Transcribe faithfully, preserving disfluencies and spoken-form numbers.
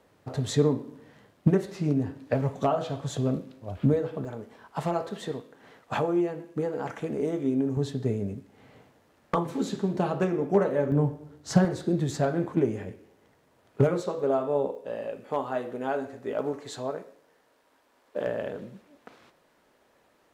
تبصرون نفتينا عبرك قادش كسبان ميدا حقرني أفلا تبصرون وحويا ميدا أركين إيجي إنه هو سدينين أنفسكم تعطين قرأ إرنو ساينس كنتوا سامين كلية هاي لا نصاب بلابو محو هاي بنادم كدي أبوك سواري